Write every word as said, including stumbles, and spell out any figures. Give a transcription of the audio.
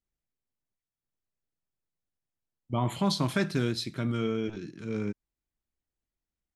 Bah, en France, en fait, euh, c'est comme euh, euh,